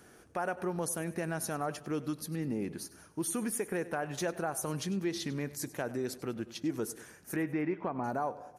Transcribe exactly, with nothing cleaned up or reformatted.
para a promoção internacional de produtos mineiros. O subsecretário de Atração de Investimentos e Cadeias Produtivas, Frederico Amaral,